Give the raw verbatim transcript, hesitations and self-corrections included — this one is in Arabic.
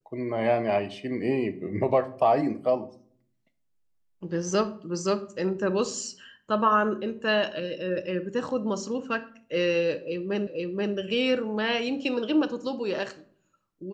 كنا يعني عايشين ايه، مبرطعين خالص. بالظبط بالظبط. انت بص، طبعا انت آه، آه، آه، بتاخد مصروفك آه، من من غير ما، يمكن من غير ما تطلبه يا اخي.